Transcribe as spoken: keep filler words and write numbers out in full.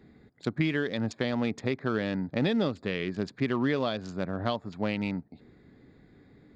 So Peter and his family take her in, and in those days, as Peter realizes that her health is waning,